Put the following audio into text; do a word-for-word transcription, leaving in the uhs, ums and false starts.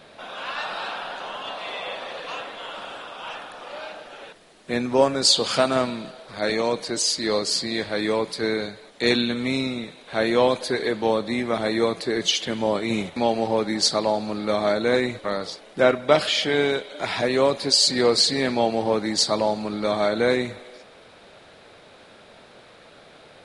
عنوان سخنم حیات سیاسی، حیات علمی، حیات عبادی و حیات اجتماعی. امام هادی سلام الله علیه است. در بخش حیات سیاسی امام هادی سلام الله علیه